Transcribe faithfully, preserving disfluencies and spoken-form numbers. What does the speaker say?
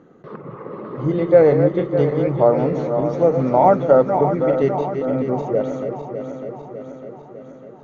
He later admitted taking hormones, which was not uh, prohibited in those years.